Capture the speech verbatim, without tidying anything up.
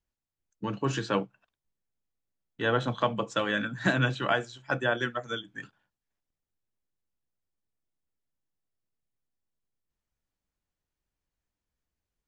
ونخش سوا. يا باشا نخبط سوا يعني. انا شو عايز اشوف حد يعلمنا احنا الاثنين.